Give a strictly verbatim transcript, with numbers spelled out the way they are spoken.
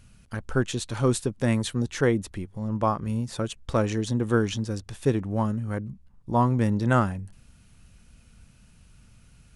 I purchased a host of things from the tradespeople and bought me such pleasures and diversions as befitted one who had long been denied.